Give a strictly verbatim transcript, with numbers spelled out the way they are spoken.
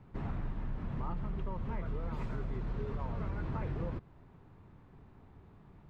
马上就到泰和，让司机知道了泰和。